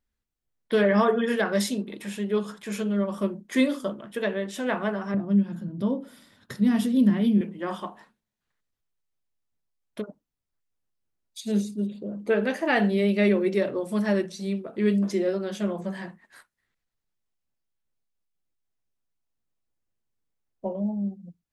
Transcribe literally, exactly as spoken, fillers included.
对，然后就是两个性别，就是就就是那种很均衡嘛，就感觉生两个男孩两个女孩可能都肯定还是一男一女比较好。对，是是是，对，那看来你也应该有一点龙凤胎的基因吧，因为你姐姐都能生龙凤胎。哦，